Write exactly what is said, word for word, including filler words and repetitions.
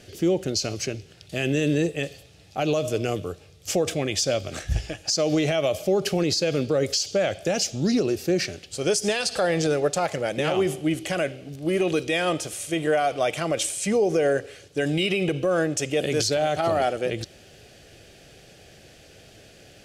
fuel consumption. And then it, I love the number, four twenty-seven. So we have a four twenty-seven brake spec. That's real efficient. So this NASCAR engine that we're talking about, now yeah. we've we've kind of wheedled it down to figure out like how much fuel they're they're needing to burn to get exactly. this kind of power out of it. Exactly.